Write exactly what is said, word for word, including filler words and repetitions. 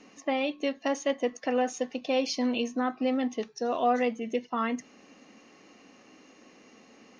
This way, the faceted classification is not limited to already defined